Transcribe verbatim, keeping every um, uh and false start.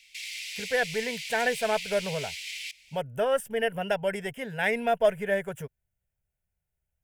कृपया बिलिङ चाँडै समाप्त गर्नुहोला! म दस मिनेटभन्दा बढीदेखि लाइनमा पर्खिरहेको छु।